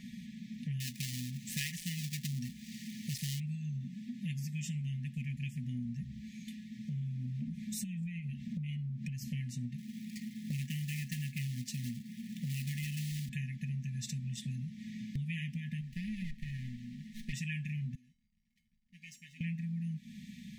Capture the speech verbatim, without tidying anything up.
వాళ్ళకి sad song ఒకటి ఉంది, ఆ సాంగ్ ఎగ్జిక్యూషన్ బాగుంది, కొరియోగ్రఫీ బాగుంది. సో ఇవి మెయిన్ ప్లస్ పాయింట్స్ ఉంటాయి. మిగతా అయితే నాకేం నచ్చలేదు. మైగడియాలో క్యారెక్టర్ అంతగా ఎస్టాబ్లిష్ లేదు. మూవీ అయిపోయేటప్పుడు స్పెషల్ ఎంట్రీ ఉంటుంది. స్పెషల్ ఎంట్రీ కూడా